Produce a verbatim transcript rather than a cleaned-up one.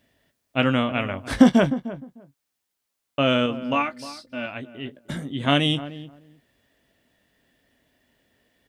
I don't know. I don't know. uh, Locks, uh, I, I, Ihani.